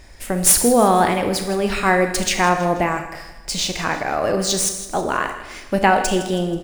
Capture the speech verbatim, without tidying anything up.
from school, and it was really hard to travel back to Chicago. It was just a lot without taking